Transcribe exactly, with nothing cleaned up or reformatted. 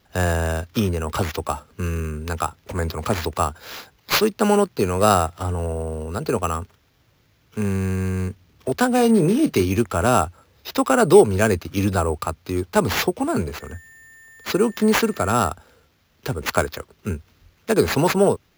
えー、いいねの数とか、うん、なんかコメントの数とか、そういったものっていうのが、あのー、なんていうのかな、うーん、お互いに見えているから、人からどう見られているだろうかっていう、多分そこなんですよね。それを気にするから、多分疲れちゃう。うん。だけどそもそも